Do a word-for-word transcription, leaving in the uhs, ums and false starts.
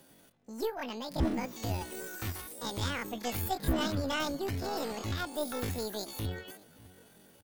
You want to make it look good. And now for just six ninety-nine you can with AppVision T V.